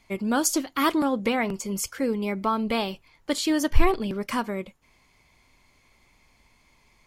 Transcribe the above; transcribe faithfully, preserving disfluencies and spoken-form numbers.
most of Admiral Barrington's crew near Bombay, but she was apparently recovered.